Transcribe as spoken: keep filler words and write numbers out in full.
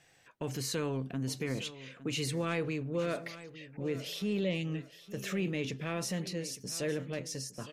of the soul and the spirit, which is why we work with healing the three major power centers, the solar plexus, the